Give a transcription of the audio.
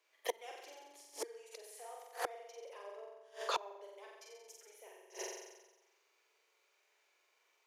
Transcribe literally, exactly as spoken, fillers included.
The Neptunes released a self-credited album called The Neptunes Present.